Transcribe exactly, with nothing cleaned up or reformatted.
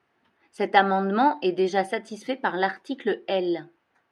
Cet amendement est déjà satisfait par l'article L.